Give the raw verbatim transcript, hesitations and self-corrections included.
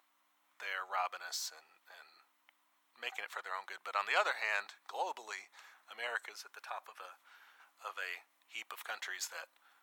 they're robbing us and, and making it for their own good. But on the other hand, globally, America's at the top of a of a heap of countries that